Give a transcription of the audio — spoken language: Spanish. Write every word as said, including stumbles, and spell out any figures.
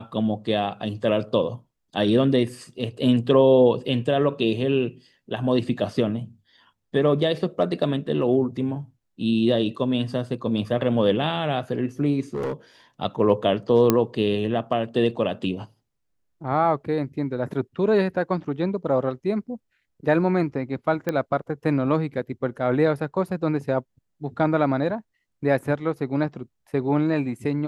como que a, a instalar todo. Ahí es donde es- es- entró, entra lo que es el, las modificaciones. Pero ya eso es prácticamente lo último. Y de ahí comienza, se comienza a remodelar, a hacer el friso, a colocar todo lo que es la parte decorativa. Ah, ok, entiendo. La estructura ya se está construyendo para ahorrar tiempo. Ya el momento en que falte la parte tecnológica, tipo el cableado, esas cosas, es donde se va buscando la manera de hacerlo según, la estru- según el diseño